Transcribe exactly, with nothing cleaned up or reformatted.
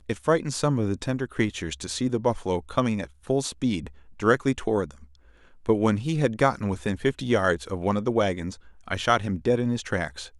It frightened some of the tender creatures to see the buffalo coming at full speed directly toward them, but when he had gotten within fifty yards of one of the wagons I shot him dead in his tracks.